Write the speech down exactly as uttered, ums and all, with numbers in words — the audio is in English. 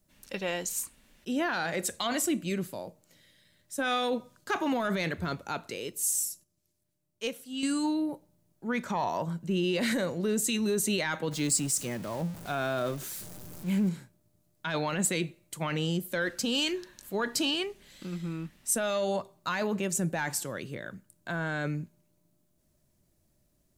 It is. Yeah, it's honestly beautiful. So, a couple more Vanderpump updates. If you recall the Lucy Lucy Apple Juicy scandal of, I want to say twenty thirteen, fourteen. Mm-hmm. So I will give some backstory here. Um,